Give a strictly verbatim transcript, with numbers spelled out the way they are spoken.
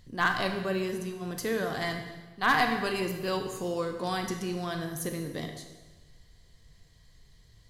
Not everybody is D one material, and not everybody is built for going to D one and sitting the bench.